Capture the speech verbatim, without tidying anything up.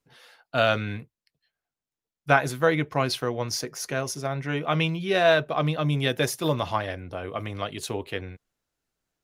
Um, that is a very good price for a one sixth scale, says Andrew. I mean, yeah, but I mean, I mean, yeah, they're still on the high end though. I mean, like you're talking